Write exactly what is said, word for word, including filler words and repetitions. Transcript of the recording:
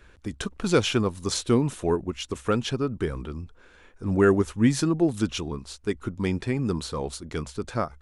They took possession of the stone fort which the French had abandoned, and where with reasonable vigilance they could maintain themselves against attack.